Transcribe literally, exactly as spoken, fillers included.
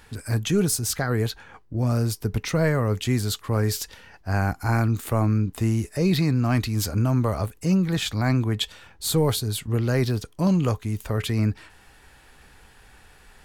Uh, Judas Iscariot was the betrayer of Jesus Christ, uh, and from the eighteen nineties a number of English language sources related unlucky thirteen